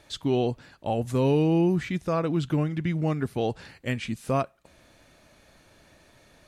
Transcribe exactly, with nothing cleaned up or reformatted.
school, although she thought it was going to be wonderful, and she thought